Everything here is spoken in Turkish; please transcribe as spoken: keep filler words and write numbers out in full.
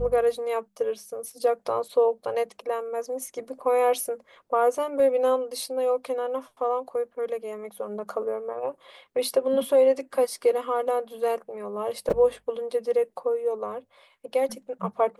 garajını yaptırırsın. Sıcaktan soğuktan etkilenmez. Mis gibi koyarsın. Bazen böyle binanın dışında yol kenarına falan koyup öyle gelmek zorunda kalıyorum eve. Ve işte bunu söyledik kaç kere hala düzeltmiyorlar. İşte boş bulunca direkt koyuyorlar. E gerçekten apartman